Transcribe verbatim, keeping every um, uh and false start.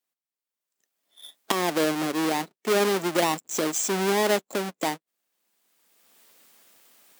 Ave Maria, piena di grazia, il Signore è con te.